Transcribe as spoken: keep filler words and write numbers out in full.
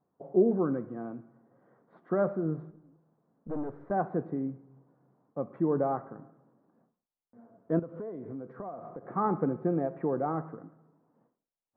over and again stresses the necessity of pure doctrine and the faith and the trust, the confidence in that pure doctrine.